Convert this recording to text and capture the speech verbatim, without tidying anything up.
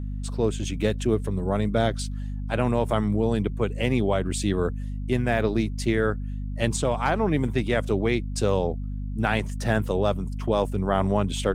as close as you get to it from the running backs. I don't know if I'm willing to put any wide receiver in that elite tier. And so I don't even think you have to wait till ninth, tenth, eleventh, twelfth in round one to start